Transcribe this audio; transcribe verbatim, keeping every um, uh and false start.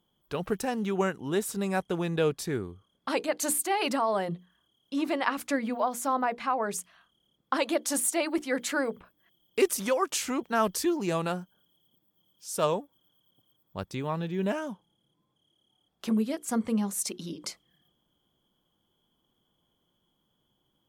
Don't pretend you weren't listening at the window, too. I get to stay, Talon. Even after you all saw my powers, I get to stay with your troop. It's your troop now, too, Leona. So, what do you want to do now? Can we get something else to eat?